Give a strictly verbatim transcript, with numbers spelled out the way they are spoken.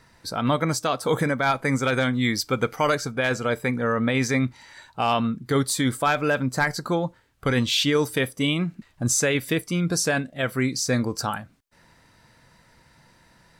So I'm not going to start talking about things that I don't use, but the products of theirs that I think they're amazing. Um, go to five eleven Tactical, put in Shield fifteen, and save fifteen percent every single time.